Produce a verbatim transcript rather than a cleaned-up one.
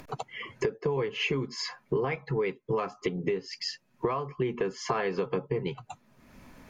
The toy shoots lightweight plastic discs roughly the size of a penny.